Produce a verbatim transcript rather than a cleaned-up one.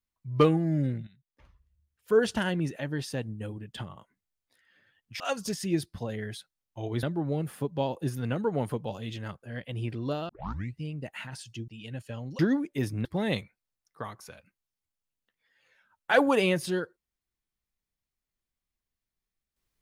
Boom. First time he's ever said no to Tom. Loves to see his players always number one football is the number one football agent out there, and he loves everything that has to do with the N F L. Drew is not playing, Gronk said. I would answer